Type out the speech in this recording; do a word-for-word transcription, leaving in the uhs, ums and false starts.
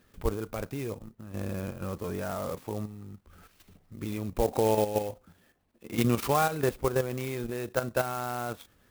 después del partido. Eh, el otro día fue un vídeo un poco inusual después de venir de tantas